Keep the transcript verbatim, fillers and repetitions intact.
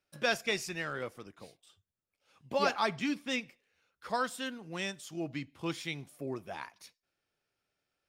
best case scenario for the Colts. But yeah. I do think Carson Wentz will be pushing for that.